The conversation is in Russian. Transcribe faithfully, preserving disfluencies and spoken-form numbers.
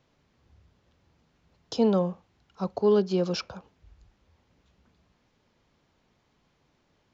кино акула девушка